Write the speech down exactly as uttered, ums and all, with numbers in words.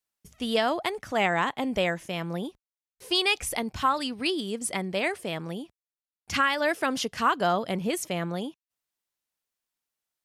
Theo and Clara and their family, Phoenix and Polly Reeves and their family, Tyler from Chicago and his family,